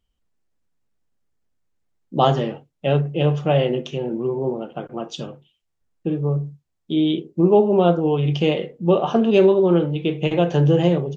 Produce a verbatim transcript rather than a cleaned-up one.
맞아요. 에어, 에어프라이어에 넣기에는 물고구마가 딱 맞죠. 그리고 이 물고구마도 이렇게 뭐 한두 개 먹으면은 이게 배가 든든해요.